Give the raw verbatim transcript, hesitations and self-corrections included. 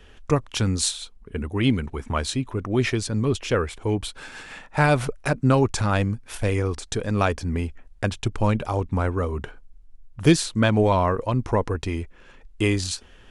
instructions, in agreement with my secret wishes and most cherished hopes, have at no time failed to enlighten me and to point out my road. This memoir on property is